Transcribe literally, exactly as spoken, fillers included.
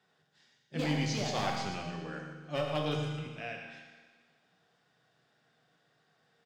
And yeah, maybe some yeah. socks and underwear. Uh, other than that.